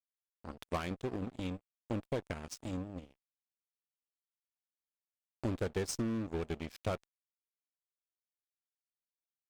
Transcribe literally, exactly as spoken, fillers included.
und weinte um ihn und vergaß ihn nie. Unterdessen wurde die Stadt